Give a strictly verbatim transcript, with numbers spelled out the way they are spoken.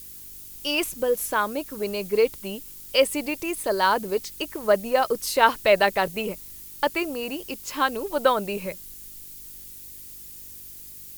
ਇਸ balsamic vinaigrette ਦੀ ਐੱਸਿਡਿਟੀ salad ਵਿੱਚ ਇੱਕ ਵਧੀਆ ਉਤਸ਼ਾਹ ਪੈਦਾ ਕਰਦੀ ਹੈ ਅਤੇ ਮੇਰੀ ਇੱਛਾ ਨੂੰ ਵਧਾਉਂਦੀ ਹੈ।